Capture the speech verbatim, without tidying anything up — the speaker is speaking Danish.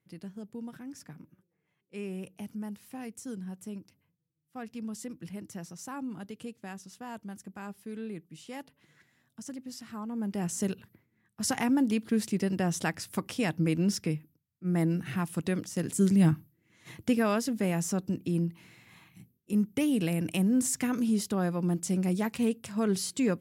det, der hedder boomerangskam. Øh, at man før i tiden har tænkt, folk de må simpelthen tage sig sammen, og det kan ikke være så svært, man skal bare følge et budget, og så lige pludselig havner man der selv. Og så er man lige pludselig den der slags forkert menneske, man har fordømt selv tidligere. Det kan også være sådan en, en del af en anden skamhistorie, hvor man tænker, jeg kan ikke holde styr